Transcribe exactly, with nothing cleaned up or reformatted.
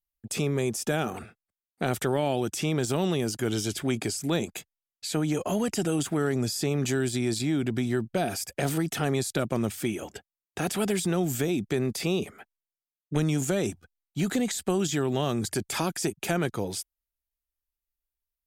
teammates down. After all, a team is only as good as its weakest link, so you owe it to those wearing the same jersey as you to be your best every time you step on the field. That's why there's no vape in team. When you vape, you can expose your lungs to toxic chemicals